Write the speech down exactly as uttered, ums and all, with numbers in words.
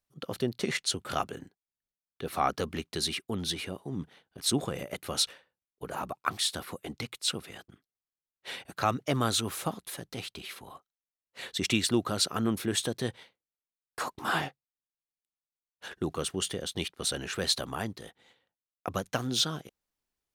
und auf den Tisch zu krabbeln. Der Vater blickte sich unsicher um, als suche er etwas oder habe Angst davor, entdeckt zu werden. Er kam Emma sofort verdächtig vor. Sie stieß Lukas an und flüsterte: »Guck mal!« Lukas wusste erst nicht, was seine Schwester meinte, aber dann sah er,